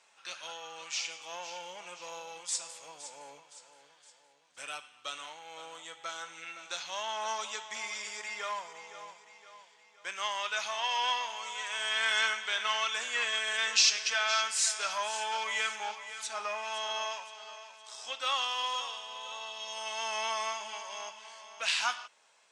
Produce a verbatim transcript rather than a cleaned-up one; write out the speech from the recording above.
عاشقان با صفا به ربنای بنده های بیریا، به ناله های به ناله شکسته های مبتلا، خدا به حق